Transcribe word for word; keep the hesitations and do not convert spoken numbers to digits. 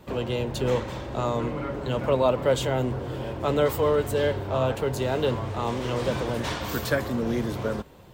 The game too, um, you know, put a lot of pressure on, on their forwards there uh, towards the end, and um, you know, we got the win. Protecting the lead has been